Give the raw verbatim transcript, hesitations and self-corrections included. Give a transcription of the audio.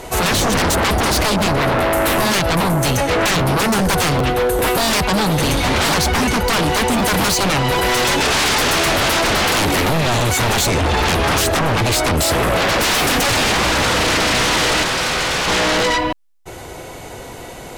Flash dell'aspetto Skyviewer. Mappamondi, el nuevo Andatón. Mappamondi, l'espai d'actualitat internacional. Nova informació. Estona a distància.